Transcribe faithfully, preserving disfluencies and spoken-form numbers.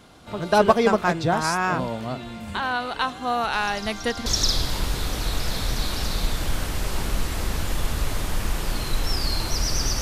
Handa ba kayo mag-adjust? Oo nga. Uh, ako, uh, nagtatrip.